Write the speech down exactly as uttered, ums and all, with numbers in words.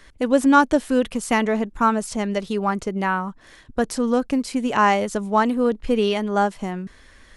It was not the food Cassandra had promised him that he wanted now, but to look into the eyes of one who would pity and love him.